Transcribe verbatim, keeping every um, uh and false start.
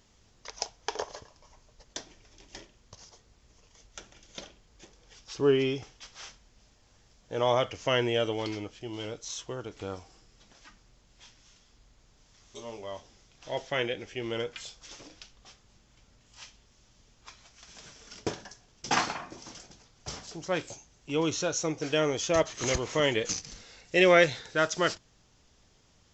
three, and I'll have to find the other one in a few minutes. Where'd it go? Oh well, I'll find it in a few minutes. Seems like you always set something down in the shop, you can never find it. Anyway, that's my